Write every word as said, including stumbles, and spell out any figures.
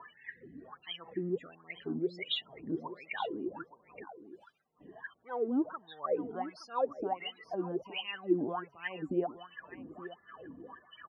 I hope you enjoy my conversation with Lori W. Well, welcome, Lori. I'm so excited uh, to have you on Biovia.